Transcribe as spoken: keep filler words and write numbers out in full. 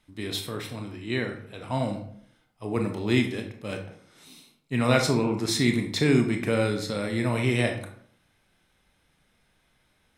be his first one of the year at home. I wouldn't have believed it, but, you know, that's a little deceiving too because, uh, you know, he had